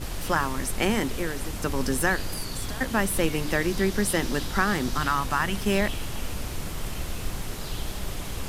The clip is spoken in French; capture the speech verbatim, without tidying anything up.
flowers, and irresistible desserts. Start by saving thirty-three percent with Prime on all body care